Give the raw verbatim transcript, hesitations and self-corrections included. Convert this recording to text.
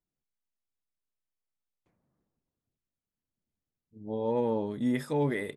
Oh, y es como que